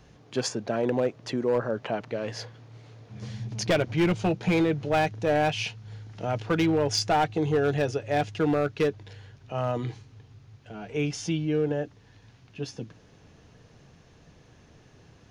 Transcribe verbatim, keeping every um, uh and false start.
just the Dynamite two-door hardtop, guys. It's got a beautiful painted black dash, uh, pretty well stock in here. It has an aftermarket um, uh, A C unit, just a